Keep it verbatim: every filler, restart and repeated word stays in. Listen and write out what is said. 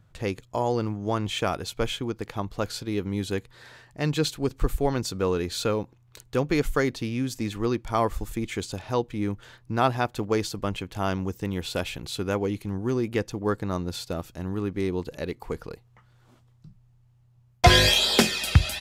take all in one shot, especially with the complexity of music and just with performance ability. So don't be afraid to use these really powerful features to help you not have to waste a bunch of time within your session, so that way you can really get to working on this stuff and really be able to edit quickly.